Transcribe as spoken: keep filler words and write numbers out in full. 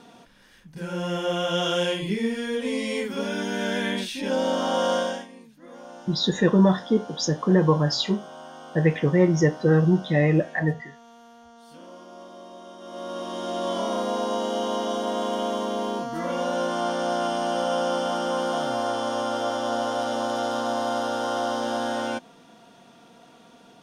The universe shines bright. Il se fait remarquer pour sa collaboration avec le réalisateur Michael Haneke.